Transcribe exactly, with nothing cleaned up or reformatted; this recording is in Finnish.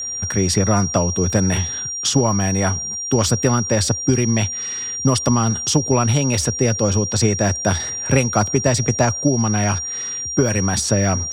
kriisi rantautui tänne Suomeen ja tuossa tilanteessa pyrimme nostamaan sukulan hengessä tietoisuutta siitä, että renkaat pitäisi pitää kuumana ja pyörimässä ja